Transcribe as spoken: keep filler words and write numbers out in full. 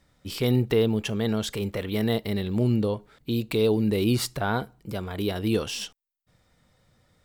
y gente mucho menos que interviene en el mundo y que un deísta llamaría Dios.